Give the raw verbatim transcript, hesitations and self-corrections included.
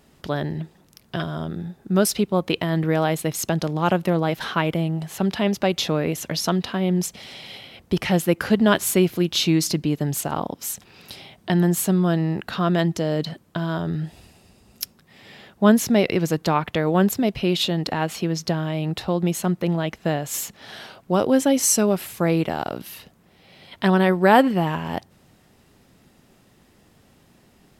discipline. Um, most people at the end realize they've spent a lot of their life hiding, sometimes by choice or sometimes because they could not safely choose to be themselves. And then someone commented, um, once my, it was a doctor, once my patient, as he was dying, told me something like this: "What was I so afraid of?" And when I read that,